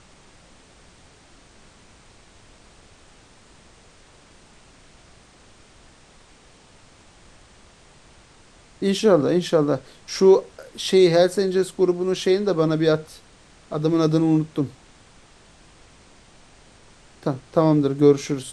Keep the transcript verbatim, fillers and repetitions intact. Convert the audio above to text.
İnşallah, inşallah. Şu şey Hells Angels grubunun şeyini de bana bir at. Adamın adını unuttum. Ta- tamamdır, görüşürüz.